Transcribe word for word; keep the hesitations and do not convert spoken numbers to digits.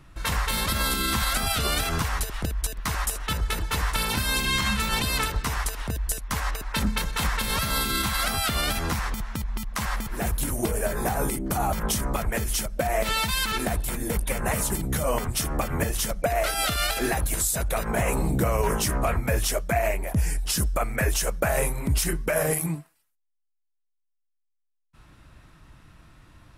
Like you would a lollipop, chupa melcha bang. Like you lick an ice cream cone, chupa melcha bang. Like you suck a mango, chupa melcha bang. Chupa melcha bang, chubang.